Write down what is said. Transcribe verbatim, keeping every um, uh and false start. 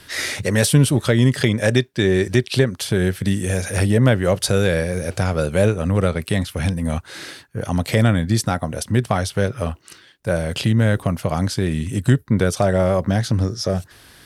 Jamen, jeg synes, Ukrainekrigen er lidt, øh, lidt glemt, øh, fordi herhjemme er vi optaget af, at der har været valg, og nu er der regeringsforhandlinger. Øh, amerikanerne, de snakker om deres midtvejsvalg, og der er klimakonference i Egypten, der trækker opmærksomhed, så